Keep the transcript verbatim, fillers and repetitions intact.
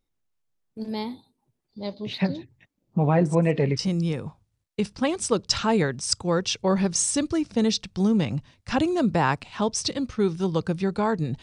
मैं मैं पूछती हूँ। मोबाइल फोन या telephone. Continue. If plants look tired, scorched, or have simply finished blooming, cutting them back helps to improve the look of your garden